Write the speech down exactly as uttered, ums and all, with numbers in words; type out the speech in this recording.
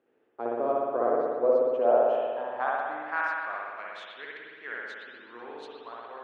I thought Christ was a judge and had to be pacified by a strict adherence to the rules of my